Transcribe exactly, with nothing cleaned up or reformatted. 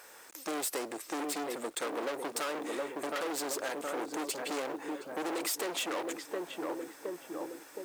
Thursday the thirteenth of October local time, and closes at four thirty p m with an extension of